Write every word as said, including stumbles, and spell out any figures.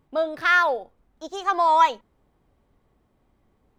มึงเข้าอีขี้ขโมย